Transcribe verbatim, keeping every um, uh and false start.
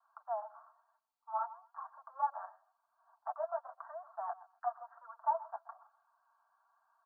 this, one after the other, and then with her toes up as if she would say something.